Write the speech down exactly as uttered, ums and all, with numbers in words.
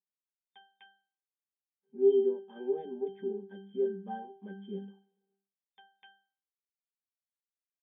Ng'injo ang'wen mochung' achiel bang' machielo.